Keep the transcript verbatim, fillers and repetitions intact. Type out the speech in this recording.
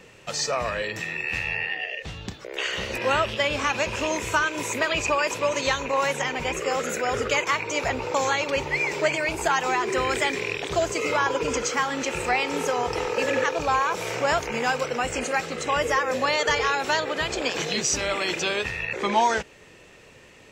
Sorry. Well, there you have it. Cool, fun, smelly toys for all the young boys and I guess girls as well to get active and play with, whether you're inside or outdoors. And, of course, if you are looking to challenge your friends or even have a laugh, well, you know what the most interactive toys are and where they are available, don't you, Nick? You certainly do. For more